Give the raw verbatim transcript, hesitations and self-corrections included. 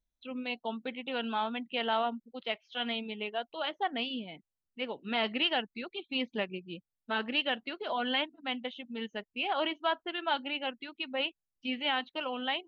Classroom में competitive environment के अलावा हमको कुछ एक्स्ट्रा नहीं मिलेगा, तो ऐसा नहीं है। देखो, मैं अग्री करती हूँ कि फीस लगेगी, मैं अग्री करती हूँ कि ऑनलाइन भी मेंटरशिप मिल सकती है, और इस बात से भी मैं अग्री करती हूँ कि भाई चीजें आजकल ऑनलाइन